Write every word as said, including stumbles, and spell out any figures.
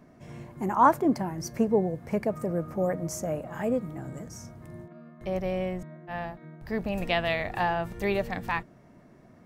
And oftentimes people will pick up the report and say, I didn't know this. It is a grouping together of three different factors.